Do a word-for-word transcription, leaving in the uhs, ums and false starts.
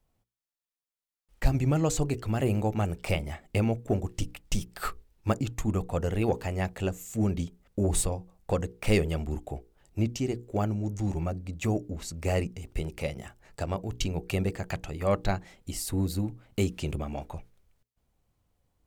Kambi maloso gik maringo man Kenya e mokwongo Tik-Tik ma itudo kod riwo kanyakla fuondi uso kod keyo nyamburko. Nitiere kwan modhuro mag jo us gari e piny Kenya, kama oting'o kembe kaka Toyota, Isuzu e kind mamoko.